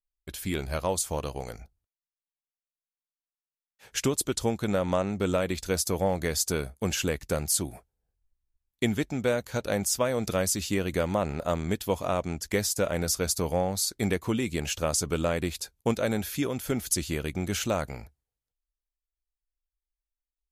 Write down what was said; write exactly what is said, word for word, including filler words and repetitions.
mit vielen Herausforderungen. Sturzbetrunkener Mann beleidigt Restaurantgäste und schlägt dann zu. In Wittenberg hat ein zweiunddreißigjähriger Mann am Mittwochabend Gäste eines Restaurants in der Kollegienstraße beleidigt und einen vierundfünfzigjährigen geschlagen.